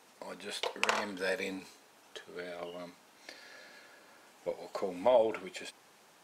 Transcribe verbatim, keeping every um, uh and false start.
I just rammed that in to our um, what we'll call mould, which is